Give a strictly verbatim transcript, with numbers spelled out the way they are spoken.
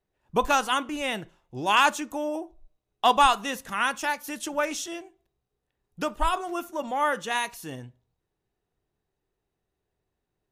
because I'm being logical about this contract situation. The problem with Lamar Jackson